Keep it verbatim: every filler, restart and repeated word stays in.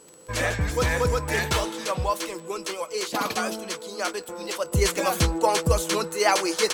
What they fuck you, I'm walking, run down your age. I'm back to the king, I've been to the never days. Get my foot on cross one day, I will hit.